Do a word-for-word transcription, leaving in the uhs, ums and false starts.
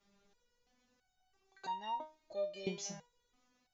канал кулгеймса